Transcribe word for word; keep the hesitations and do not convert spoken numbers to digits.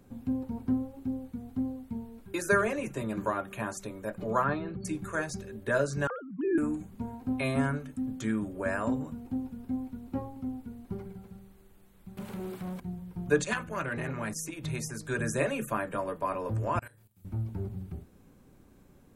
Is there anything in broadcasting that Ryan Seacrest does not do and do well? The tap water in N Y C tastes as good as any five dollar bottle of water.